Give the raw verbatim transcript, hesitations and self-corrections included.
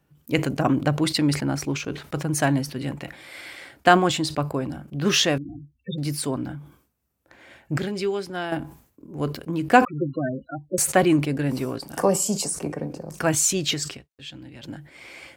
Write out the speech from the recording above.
Это там, допустим, если нас слушают потенциальные студенты. Там очень спокойно, душевно, традиционно, грандиозно. Вот не как в Дубае, а по старинке грандиозно. Классически грандиозно. Классически, совершенно верно.